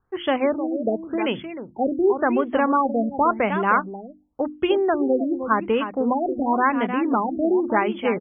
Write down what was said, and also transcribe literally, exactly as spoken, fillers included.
શહેરનું દક્ષિણે અરબી સમુદ્રમાં વહેતા પહેલા ઉપ્પીનંગડી ખાતે કુમારધારા નદીમાં ભળી જાય છે.